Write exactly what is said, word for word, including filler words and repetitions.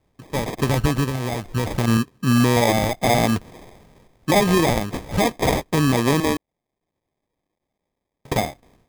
because I think you're going to like this one more. Um, Legoland, Pets in the Women's